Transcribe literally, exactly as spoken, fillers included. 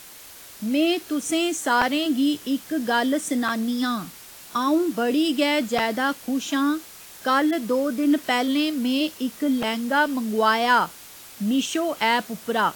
में तुसें सारें गी इक गल्ल सनानी आं, अ'ऊं बड़ी गै जैदा खुश आं। कल दो दिन पैह्लें में इक लैंह्गा मंगवाया मीशो ऐप उप्परा।